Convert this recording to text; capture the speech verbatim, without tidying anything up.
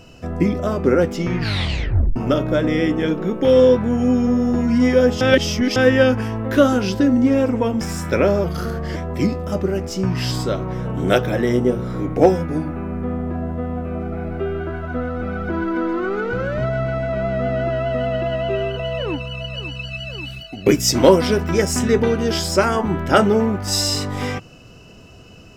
ты обратишь на коленях к Богу, и, ощущая каждым нервом страх, ты обратишься на коленях к Богу. Быть может, если будешь сам тонуть